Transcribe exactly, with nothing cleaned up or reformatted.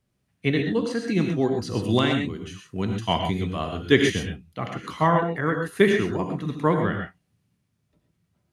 And it looks at the importance of language when talking about addiction. Doctor Carl Eric Fisher, welcome to the program.